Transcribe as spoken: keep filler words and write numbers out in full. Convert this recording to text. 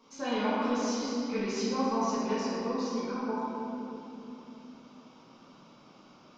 Saillant précise que les silences dans ces plaies sont aussi importants.